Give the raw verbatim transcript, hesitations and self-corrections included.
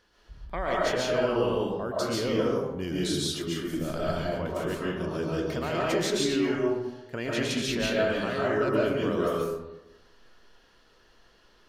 All right, Chad, a little R T O news, which we've uh, had quite frequently lately. Can I interest you? Can I interest you, Chad, in higher revenue growth